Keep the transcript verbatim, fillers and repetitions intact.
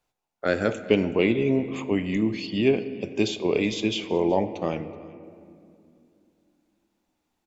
I have been waiting for you here at this oasis for a long time.